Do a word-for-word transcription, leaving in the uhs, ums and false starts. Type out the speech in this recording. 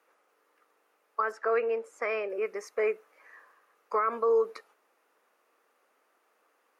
was going insane. He displayed grumbled